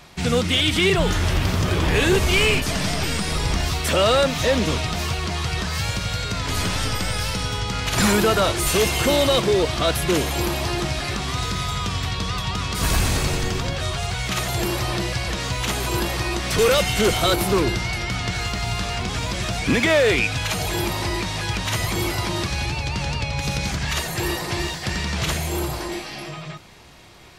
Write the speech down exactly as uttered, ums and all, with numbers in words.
の D ヒーロー ルーティーターンエンド。無駄だ。速攻魔法発動。トラップ発動。逃げい。